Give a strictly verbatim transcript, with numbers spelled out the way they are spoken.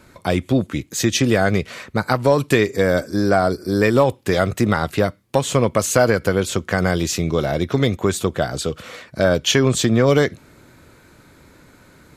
ai pupi siciliani, ma a volte eh, la, le lotte antimafia possono passare attraverso canali singolari, come in questo caso. Eh, c'è un signore